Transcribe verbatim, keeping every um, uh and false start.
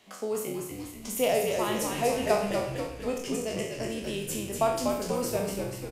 causes to say a plan to how the government would consider alleviating the burden for those women